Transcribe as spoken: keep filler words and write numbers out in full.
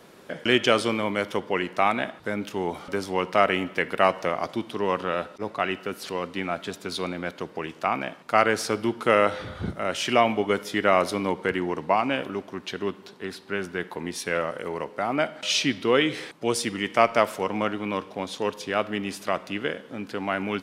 Legea zonelor metropolitane pentru dezvoltare integrată a tuturor localităților din aceste zone metropolitane, care să ducă și la îmbogățirea zonelor periurbane, lucru cerut expres de Comisia Europeană, și doi, posibilitatea formării unor consorții administrative între mai mulți